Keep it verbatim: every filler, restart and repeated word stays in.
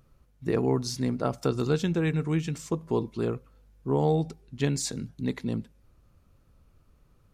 The award is named after the legendary Norwegian football player Roald Jensen, nicknamed